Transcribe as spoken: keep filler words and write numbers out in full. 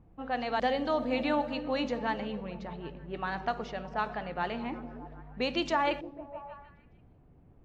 करने वाले दरिंदों भेड़ियों की कोई जगह नहीं होनी चाहिए। ये मानवता को शर्मसार करने वाले हैं। बेटी चाहे